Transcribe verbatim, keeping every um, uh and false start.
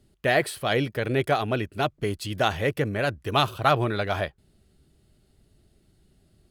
Tax file کرنے کا عمل اتنا پیچیدہ ہے کہ میرا دماغ خراب ہونے لگا ہے!